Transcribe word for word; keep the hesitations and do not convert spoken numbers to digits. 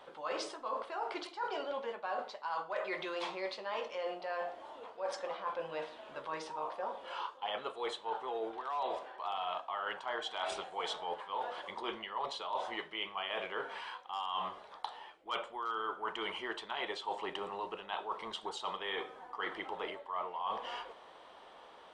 The voice of Oakville. Could you tell me a little bit about uh, what you're doing here tonight and uh, what's going to happen with the Voice of Oakville? I am the Voice of Oakville. We're all, uh, our entire staff is the Voice of Oakville, including your own self, you being my editor. Um, What we're we're doing here tonight is hopefully doing a little bit of networking with some of the great people that you've brought along.